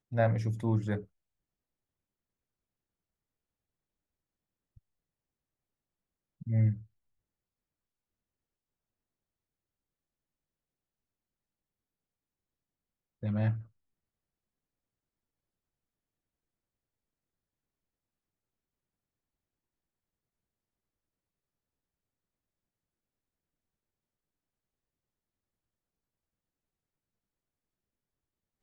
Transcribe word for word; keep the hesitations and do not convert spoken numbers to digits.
لا ما شفتوش ده. مم. تمام.